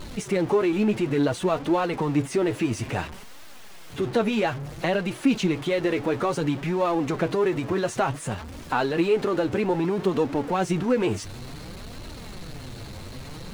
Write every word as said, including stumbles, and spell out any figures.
visti ancora i limiti della sua attuale condizione fisica. Tuttavia, era difficile chiedere qualcosa di più a un giocatore di quella stazza, al rientro dal primo minuto dopo quasi due mesi.